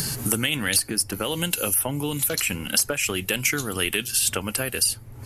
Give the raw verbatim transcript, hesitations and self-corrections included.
The main risk is development of fungal infection, especially denture-related stomatitis.